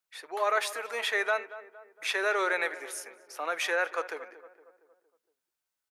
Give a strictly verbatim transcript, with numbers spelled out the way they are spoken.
İşte bu araştırdığın şeyden bir şeyler öğrenebilirsin. Sana bir şeyler katabilir.